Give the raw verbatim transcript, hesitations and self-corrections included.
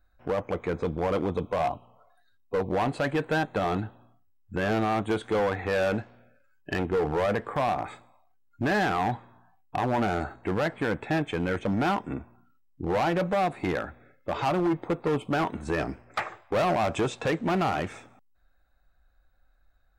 replicates of what it was above. But once I get that done, then I'll just go ahead and go right across. Now, I want to direct your attention, there's a mountain right above here. So how do we put those mountains in? Well, I'll just take my knife